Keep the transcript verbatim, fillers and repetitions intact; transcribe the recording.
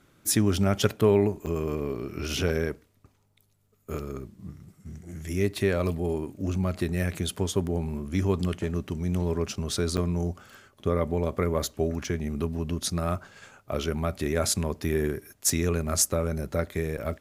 si už načrtol, že viete, alebo už máte nejakým spôsobom vyhodnotenú tú minuloročnú sezónu, ktorá bola pre vás poučením do budúcna a že máte jasno tie ciele nastavené také,